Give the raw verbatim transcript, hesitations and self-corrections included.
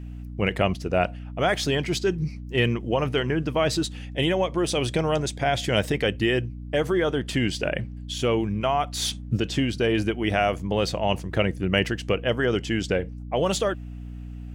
when it comes to that. I'm actually interested in one of their new devices. And you know what, Bruce? I was going to run this past you, and I think I did. Every other Tuesday, so not the Tuesdays that we have Melissa on from Cutting Through the Matrix, but every other Tuesday, I want to start